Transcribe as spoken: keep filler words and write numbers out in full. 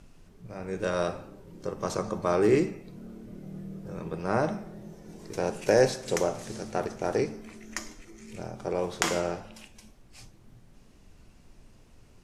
Nah, ini udah terpasang kembali dengan benar. Kita tes, coba kita tarik-tarik. Nah, kalau sudah